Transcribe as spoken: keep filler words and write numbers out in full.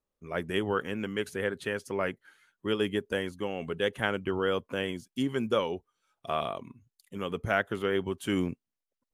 Like they were in the mix. They had a chance to like really get things going, but that kind of derailed things, even though, um, you know, the Packers are able to